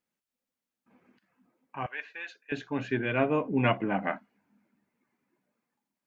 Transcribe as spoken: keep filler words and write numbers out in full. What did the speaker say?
A veces es considerado una plaga.